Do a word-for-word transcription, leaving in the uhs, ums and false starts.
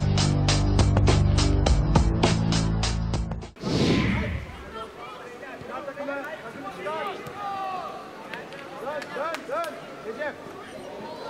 Dön, dön, Recep.